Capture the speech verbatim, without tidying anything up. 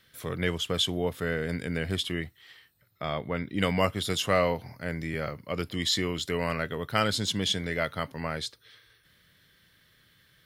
for naval special warfare in, in their history. Uh, when, you know, Marcus Luttrell and the uh, other three SEALs, they were on like a reconnaissance mission. They got compromised.